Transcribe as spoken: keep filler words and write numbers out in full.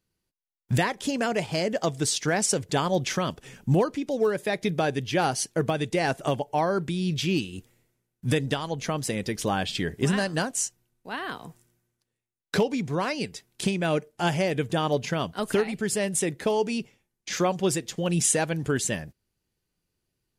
That came out ahead of the stress of Donald Trump. More people were affected by the just or by the death of R B G than Donald Trump's antics last year. Isn't wow. that nuts? Wow. Kobe Bryant came out ahead of Donald Trump. Okay. thirty percent said Kobe. Trump was at twenty-seven percent.